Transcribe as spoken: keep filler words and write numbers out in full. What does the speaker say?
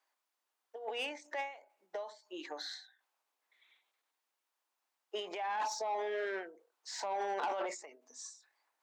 tuviste dos hijos y ya son, son adolescentes.